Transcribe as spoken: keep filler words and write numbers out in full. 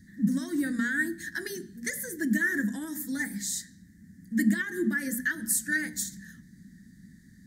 blow your mind? I mean, this is the God of all flesh, the God who by his outstretched